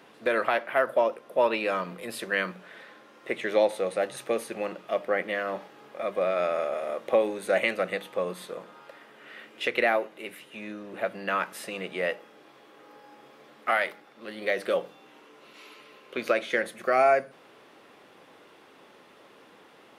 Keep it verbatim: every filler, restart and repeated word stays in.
better, high, higher quality, quality um, Instagram pictures also. So I just posted one up right now of a pose, a hands on hips pose. So check it out if you have not seen it yet. All right, letting you guys go. Please like, share, and subscribe.